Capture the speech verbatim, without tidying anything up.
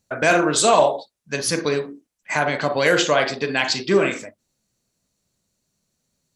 a better result than simply having a couple of airstrikes that didn't actually do anything.